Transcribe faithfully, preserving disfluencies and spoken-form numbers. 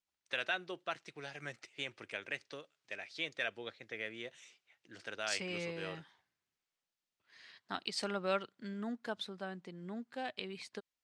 tratando particularmente bien, porque al resto de la gente, la poca gente que había, los trataba sí. incluso peor. No, y eso es lo peor, nunca, absolutamente nunca he visto